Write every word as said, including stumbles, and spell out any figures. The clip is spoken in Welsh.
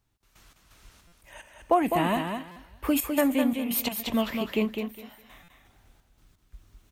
Bore da, pwy sydd am fynd i'r stafell molchi gynt?